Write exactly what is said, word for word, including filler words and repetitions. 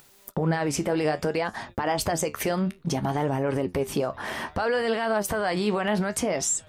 una visita obligatoria para esta sección llamada El valor del pecio. Pablo Delgado ha estado allí. Buenas noches.